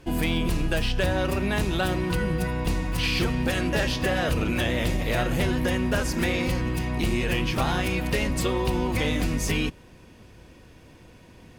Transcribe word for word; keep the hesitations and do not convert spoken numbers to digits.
Fin där stjärnenland, Schuppen der Sterne erhellten das Meer, ihren Schweif den zogen sie